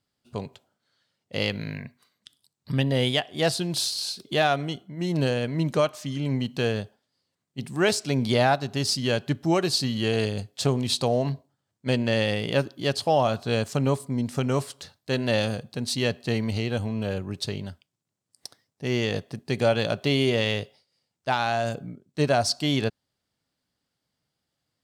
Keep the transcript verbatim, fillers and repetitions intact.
tidspunkt. Øhm, men øh, jeg, jeg synes, jeg, min, min, øh, min gut feeling, mit, øh, mit wrestling-hjerte, det siger, det burde sige øh, Toni Storm, men øh, jeg, jeg tror, at øh, fornuft, min fornuft, den, øh, den siger, at Jamie Hayter, hun øh, retainer. Det, det, det gør det, og det, øh, der er, det der er sket,